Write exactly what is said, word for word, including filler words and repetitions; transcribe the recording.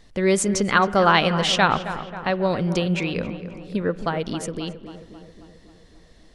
"There isn't an alkali in the shop. I won't endanger you," he replied easily.